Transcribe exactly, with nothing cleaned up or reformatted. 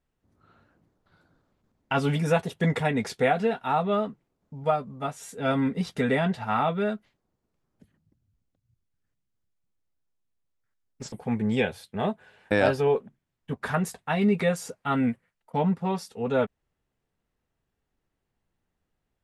Also wie gesagt, ich bin kein Experte, aber wa was ähm, ich gelernt habe, so kombinierst, ne? Ja. Also du kannst einiges an Kompost oder